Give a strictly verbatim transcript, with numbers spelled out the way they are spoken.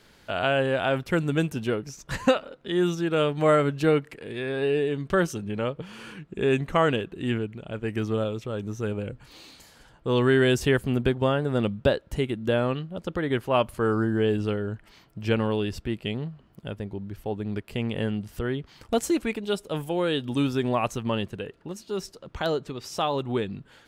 I I've turned them into jokes. He's, you know, more of a joke in person, you know, incarnate even, I think is what I was trying to say there. A little re-raise here from the big blind, and then a bet take it down. That's a pretty good flop for a re-raiser, generally speaking. I think we'll be folding the king and three. Let's see if we can just avoid losing lots of money today. Let's just pilot to a solid win.